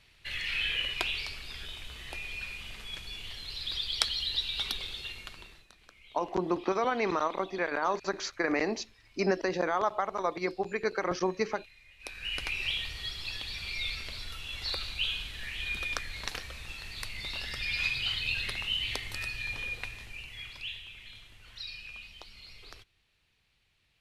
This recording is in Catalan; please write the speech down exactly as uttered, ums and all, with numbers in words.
El conductor de l'animal retirarà els excrements i netejarà la part de la via pública que resulti afectada.